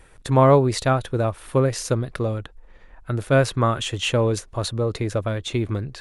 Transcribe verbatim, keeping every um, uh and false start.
Tomorrow we start with our fullest summit load, and the first march should show us the possibilities of our achievement